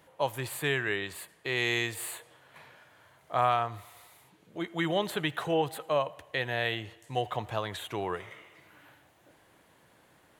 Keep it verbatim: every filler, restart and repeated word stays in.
of this series is um, we, we want to be caught up in a more compelling story.